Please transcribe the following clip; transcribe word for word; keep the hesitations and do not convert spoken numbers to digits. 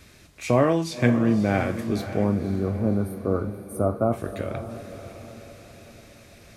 Charles Henry Madge was born in Johannesburg, South Africa.